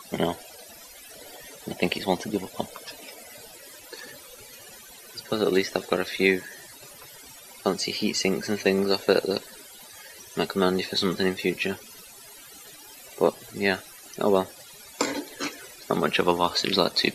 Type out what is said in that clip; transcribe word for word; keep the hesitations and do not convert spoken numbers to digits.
You know, I think he's one to give up on. I suppose at least I've got a few fancy heat sinks and things off it that might come handy for something in future. But yeah, oh well. It's not much of a loss, it was like two